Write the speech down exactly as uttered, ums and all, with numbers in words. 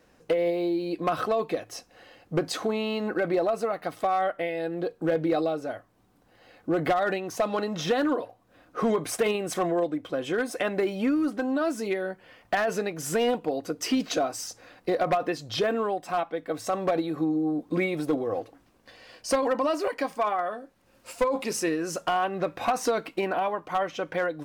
a machloket between Rabbi Elazar HaKafar and Rabbi Elazar regarding someone in general who abstains from worldly pleasures, and they use the Nazir as an example to teach us about this general topic of somebody who leaves the world. So Rabbi Elazar HaKafar focuses on the pasuk in our Parsha Perek